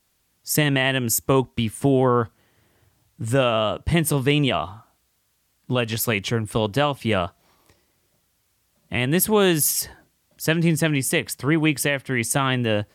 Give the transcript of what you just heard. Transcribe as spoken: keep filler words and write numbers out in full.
Sam Adams spoke before the Pennsylvania legislature in Philadelphia. And this was seventeen seventy-six, three weeks after he signed the